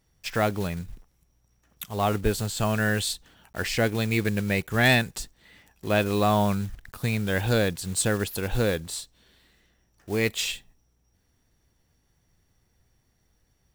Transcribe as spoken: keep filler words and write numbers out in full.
struggling. A lot of business owners are struggling even to make rent, let alone clean their hoods and service their hoods, which